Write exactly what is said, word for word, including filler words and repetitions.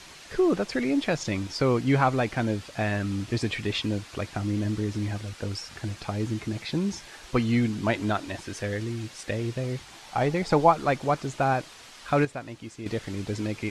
Cool, that's really interesting. So you have like kind of um there's a tradition of like family members and you have like those kind of ties and connections, but you might not necessarily stay there either. So what like what does that how does that make you see it differently? Does it make it